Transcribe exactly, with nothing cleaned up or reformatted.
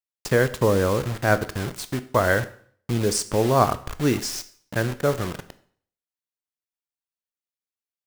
Territorial inhabitants require municipal law, police, and government.